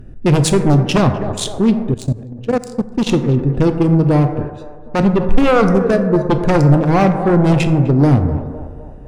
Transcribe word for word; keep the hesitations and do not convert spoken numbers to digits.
He had certainly jumped or squeaked or something, just sufficiently to take in the doctors, but it appears that that was because of an odd formation of the lung.